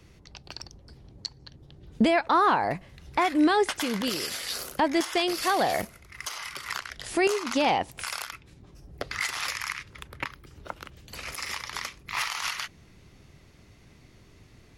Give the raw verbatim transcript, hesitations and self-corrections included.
There are, at most, two beads of the same color. Free gifts.